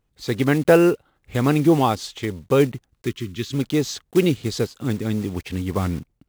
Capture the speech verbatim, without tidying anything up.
Segmental hemangiomas چھِ بٔڑۍ تہٕ چھِ جسمہٕ کِس کُنہِ حصس أنٛدۍ أنٛدۍ وُچھنہٕ یِوان۔